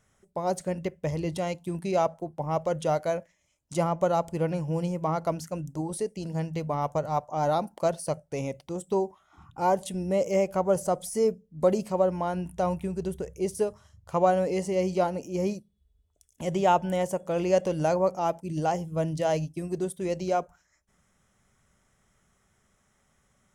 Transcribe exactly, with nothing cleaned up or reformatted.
पाँच घंटे पहले जाएं, क्योंकि आपको वहाँ पर जाकर जहाँ पर आपकी रनिंग होनी है वहाँ कम से कम दो से तीन घंटे वहाँ पर आप आराम कर सकते हैं। तो दोस्तों आज मैं यह खबर सबसे बड़ी खबर मानता हूँ, क्योंकि दोस्तों इस खबर में ऐसे यही जान यही यदि आपने ऐसा कर लिया तो लगभग आपकी लाइफ बन जाएगी। क्योंकि दोस्तों यदि आप